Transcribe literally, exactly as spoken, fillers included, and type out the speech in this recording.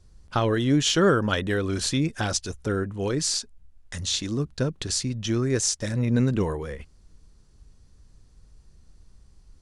"How are you sure, my dear Lucy?" asked a third voice, and she looked up to see Julia standing in the doorway.